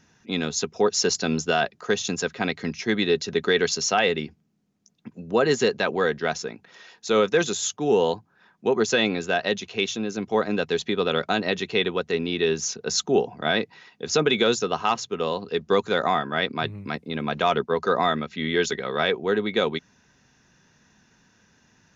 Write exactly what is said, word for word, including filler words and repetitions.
you know, support systems that Christians have kind of contributed to the greater society, what is it that we're addressing? So if there's a school, what we're saying is that education is important, that there's people that are uneducated. What they need is a school, right? If somebody goes to the hospital, they broke their arm, right? My, mm-hmm. my, you know, my daughter broke her arm a few years ago, right? Where do we go? We